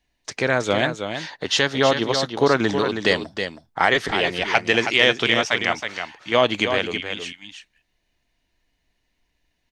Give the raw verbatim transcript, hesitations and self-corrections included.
تفتكرها زمان تشافي يقعد يبص الكرة اللي قدامه، عارف يعني حد لازق ايه توري مثلا جنبه، يقعد يجيبها له يمين